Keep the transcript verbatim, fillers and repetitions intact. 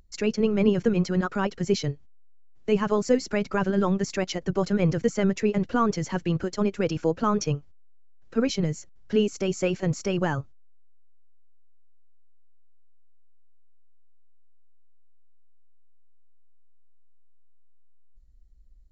straightening many of them into an upright position. They have also spread gravel along the stretch at the bottom end of the cemetery, and planters have been put on it ready for planting. Parishioners, please stay safe and stay well.